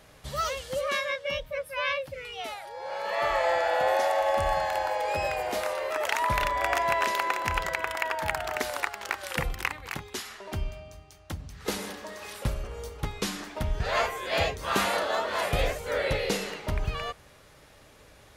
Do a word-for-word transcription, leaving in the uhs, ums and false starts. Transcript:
Wait, we have a big surprise for you! Let's make Biologa history!